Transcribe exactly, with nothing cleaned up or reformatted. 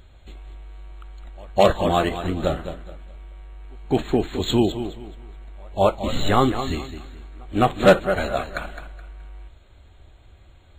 और हमारे अंदर कुफ्र फुसूक और इस्यान से नफरत पैदा कर।